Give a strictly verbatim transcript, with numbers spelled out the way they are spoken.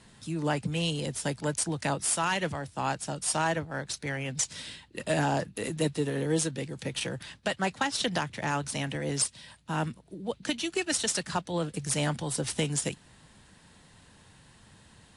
you like me, it's like, let's look outside of our thoughts, outside of our experience, uh, that, that there is a bigger picture. But my question, Doctor Alexander, is um, what, could you give us just a couple of examples of things that